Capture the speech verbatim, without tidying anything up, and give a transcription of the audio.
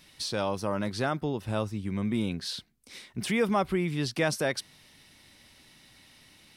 cells are an example of healthy human beings. And three of my previous guest experts